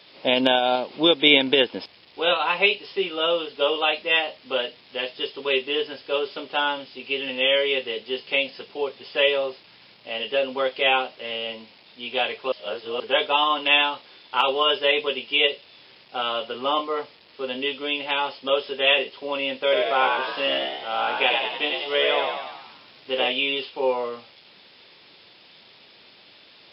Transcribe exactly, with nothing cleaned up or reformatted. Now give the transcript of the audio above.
and uh, we'll be in business. Well, I hate to see Lowe's go like that, but that's just the way business goes sometimes. You get in an area that just can't support the sales, and it doesn't work out, and you got to close. They're gone now. I was able to get uh, the lumber for the new greenhouse, most of that at twenty and thirty-five percent. Uh, I got the fence rail that I use for